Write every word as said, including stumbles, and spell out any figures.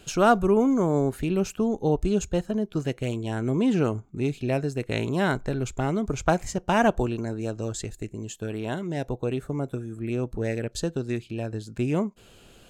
Σουάμπ Ρουν, ο φίλος του, ο οποίος πέθανε του δεκαεννιά, νομίζω, δύο χιλιάδες δεκαεννιά, τέλος πάντων, προσπάθησε πάρα πολύ να διαδώσει αυτή την ιστορία με αποκορύφωμα το βιβλίο που έγραψε το δύο χιλιάδες δύο.